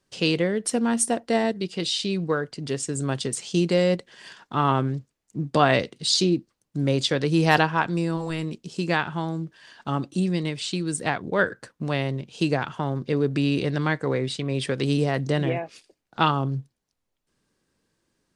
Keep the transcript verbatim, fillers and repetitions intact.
catered to my stepdad because she worked just as much as he did. Um, but she made sure that he had a hot meal when he got home. Um, even if she was at work when he got home, it would be in the microwave. She made sure that he had dinner. Yeah. Um,